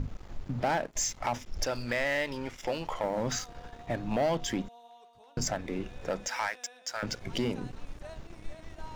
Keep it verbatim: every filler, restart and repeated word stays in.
But after many phone calls and more tweets on Sunday, the tide turned again.